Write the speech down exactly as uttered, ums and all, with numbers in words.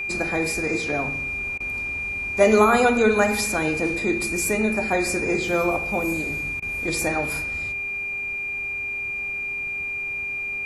to the house of Israel. Then lie on your left side and put the sin of the house of Israel upon you, yourself.